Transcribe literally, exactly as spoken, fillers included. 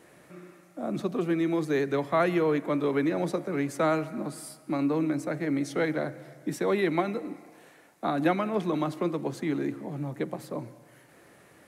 Nosotros venimos de, de Ohio, y cuando veníamos a aterrizar nos mandó un mensaje mi suegra. Dice, oye, manda, ah, llámanos lo más pronto posible. Dijo, oh no, ¿qué pasó?